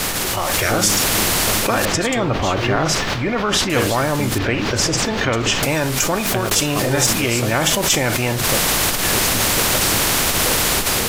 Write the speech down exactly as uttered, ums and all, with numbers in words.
podcast. But today on the podcast, University of Wyoming debate assistant coach and twenty fourteen N S D A national champion